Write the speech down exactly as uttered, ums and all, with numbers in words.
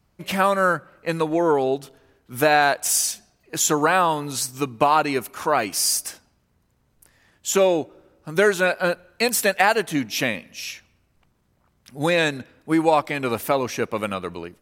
encounter in the world that surrounds the body of Christ. So there's an instant attitude change when we walk into the fellowship of another believer.